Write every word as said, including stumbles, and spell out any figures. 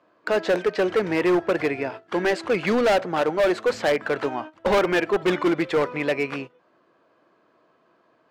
का चलते चलते मेरे ऊपर गिर गया तो मैं इसको यूं लात मारूंगा और इसको साइड कर दूंगा और मेरे को बिल्कुल भी चोट नहीं लगेगी।